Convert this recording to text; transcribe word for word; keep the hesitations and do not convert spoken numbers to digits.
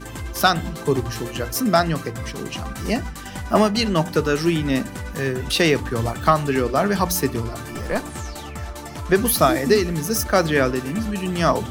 sen korumuş olacaksın, ben yok etmiş olacağım diye. Ama bir noktada Ruin'i e, şey yapıyorlar, kandırıyorlar ve hapsediyorlar bir yere. Ve bu sayede elimizde Scadrial dediğimiz bir dünya oldu.